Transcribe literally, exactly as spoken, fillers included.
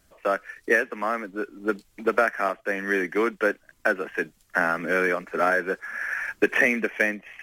So, yeah, at the moment, the, the, the back half's been really good, but as I said um, early on today, the, the team defence